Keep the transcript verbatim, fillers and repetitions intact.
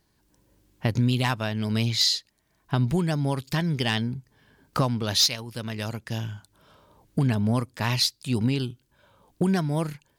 Et mirava només amb un amor tan gran com la seu de Mallorca, un amor cast i humil, un amor